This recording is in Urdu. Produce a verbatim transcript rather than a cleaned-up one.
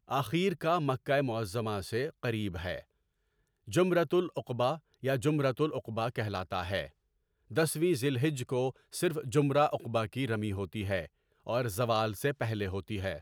آخیر کا مکہ معظمہ سے قریب ہے۔ جمرۃ العقبہ یا جمرۃ العقبہ کہلاتا ہے۔ دسویں ذی الحجہ کو صرف جمرہ عقبہ کی رمی ہوتی ہے اور زوال سے پہلے ہوتی ہے۔